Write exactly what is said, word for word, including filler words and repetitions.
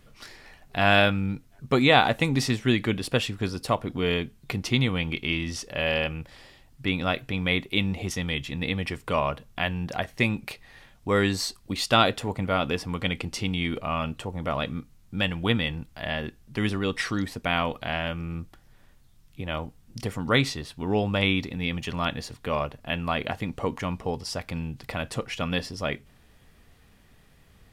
Um, but yeah, I think this is really good, especially because the topic we're continuing is um, being like being made in His image, in the image of God. And I think whereas we started talking about this, and we're going to continue on talking about like men and women, uh, there is a real truth about um, you know, different races. We're all made in the image and likeness of God, and like I think Pope John Paul the Second kind of touched on this. Is like